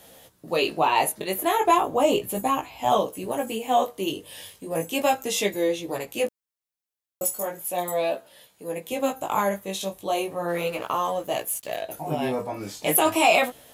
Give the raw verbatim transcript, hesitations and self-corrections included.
weight-wise, but it's not about weight. It's about health. You want to be healthy. You want to give up the sugars. You want to give up corn syrup. You want to give up the artificial flavoring and all of that stuff. I want to give up on this. It's okay. Every